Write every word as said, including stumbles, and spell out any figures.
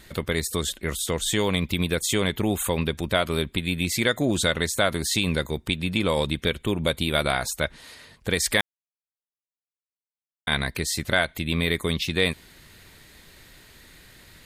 Per estorsione, intimidazione, truffa un deputato del P D di Siracusa, arrestato il sindaco P D di Lodi per turbativa d'asta. Trescana, che si tratti di mere coincidenze